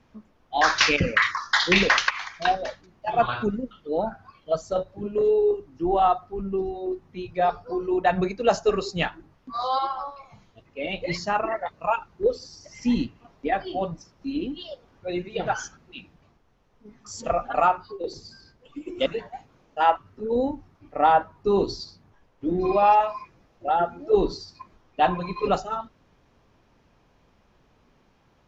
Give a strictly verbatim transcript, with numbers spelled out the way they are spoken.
Okey. Dulu. Uh, darat puluh tu, sepuluh, dua puluh, tiga puluh dan begitulah seterusnya. Okey, isyarat rakus si, dia kod si, kita ini ratus. Jadi satu ratus, dua ratus dan begitulah sama.